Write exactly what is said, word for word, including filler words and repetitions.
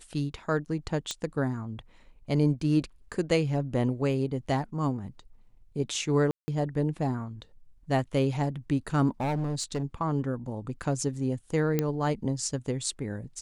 feet hardly touched the ground, and indeed could they have been weighed at that moment, it surely had been found that they had become almost imponderable because of the ethereal lightness of their spirits.